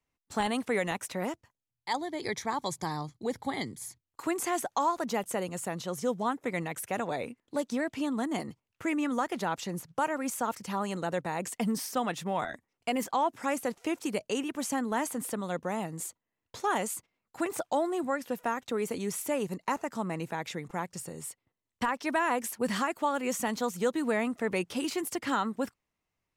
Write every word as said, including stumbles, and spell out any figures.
Planning for your next trip? Elevate your travel style with Quince. Quince has all the jet-setting essentials you'll want for your next getaway, like European linen, premium luggage options, buttery soft Italian leather bags, and so much more. And is all priced at fifty to eighty percent less than similar brands. Plus, Quince only works with factories that use safe and ethical manufacturing practices. Pack your bags with high-quality essentials you'll be wearing for vacations to come with